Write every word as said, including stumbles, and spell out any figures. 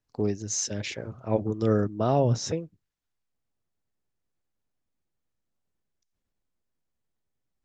coisas, você acha algo normal assim?